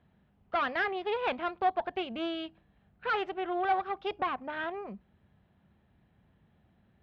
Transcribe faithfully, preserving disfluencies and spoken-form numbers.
ก่อนหน้านี้ก็จะเห็นทำตัวปกติดีใครจะไปรู้แล้วว่าเขาคิดแบบนั้น